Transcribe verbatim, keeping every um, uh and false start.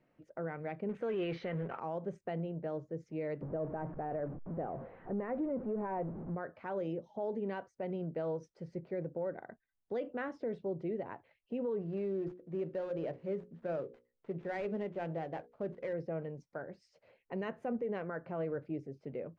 around reconciliation and all the spending bills this year, the Build Back Better bill. Imagine if you had Mark Kelly holding up spending bills to secure the border. Blake Masters will do that. He will use the ability of his vote to drive an agenda that puts Arizonans first. And that's something that Mark Kelly refuses to do.